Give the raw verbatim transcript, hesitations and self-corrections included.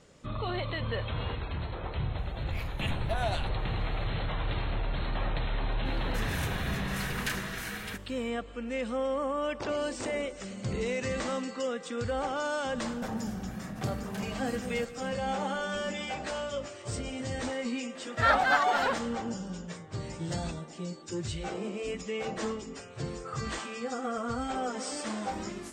කොහෙටද? के अपने होठों से तेरे गम को चुरा लूं, अपनी हर बेकरारी को सीने नहीं छुपा लूं, लाके तुझे दे दूं खुशियाँ।